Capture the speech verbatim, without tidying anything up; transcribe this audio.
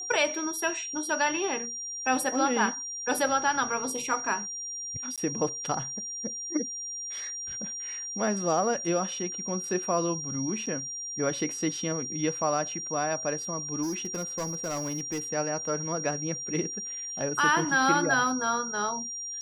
preto no seu, no seu galinheiro. Pra você plantar. Pra você plantar não, pra você chocar. Pra você botar. Mas, Vala, eu achei que quando você falou bruxa, eu achei que você tinha, ia falar, tipo, ah, aparece uma bruxa e transforma, sei lá, um N P C aleatório numa galinha preta. Aí você Ah, tem que não, criar. não, não, não.